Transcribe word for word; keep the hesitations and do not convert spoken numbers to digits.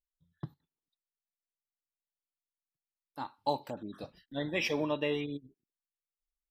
Ah, ho capito. No, invece uno dei,